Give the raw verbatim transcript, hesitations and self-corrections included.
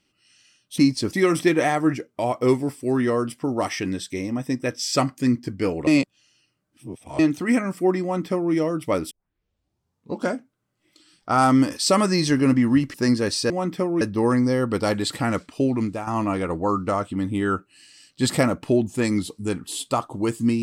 So Steelers did average over four yards per rush in this game. I think that's something to build on. And three hundred forty-one total yards by the Okay. Um, some of these are going to be repeat things I said one total during there, but I just kind of pulled them down. I got a Word document here. Just kind of pulled things that stuck with me.